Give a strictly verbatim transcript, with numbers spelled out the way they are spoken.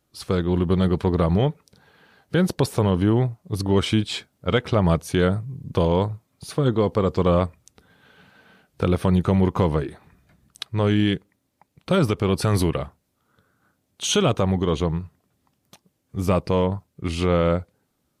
swojego ulubionego programu, więc postanowił zgłosić reklamację do swojego operatora telefonii komórkowej. No i to jest dopiero cenzura. Trzy lata mu grożą za to, że